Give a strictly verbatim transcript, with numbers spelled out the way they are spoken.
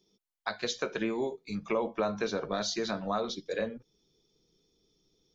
Aquesta tribu inclou plantes herbàcies anuals i perennes.